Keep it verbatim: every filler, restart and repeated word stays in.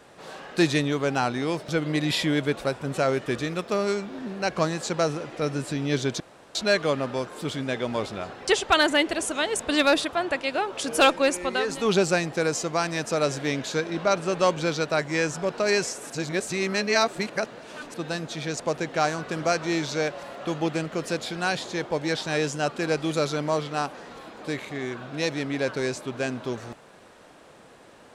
tydzień juwenaliów, żeby mieli siły wytrwać ten cały tydzień, no to na koniec trzeba tradycyjnie życzyć smacznego, no bo cóż innego można. Cieszy Pana zainteresowanie? Spodziewał się Pan takiego? Czy co roku jest podobnie? Jest duże zainteresowanie, coraz większe i bardzo dobrze, że tak jest, bo to jest studenci się spotykają, tym bardziej, że tu w budynku C trzynaście powierzchnia jest na tyle duża, że można tych, nie wiem ile to jest studentów,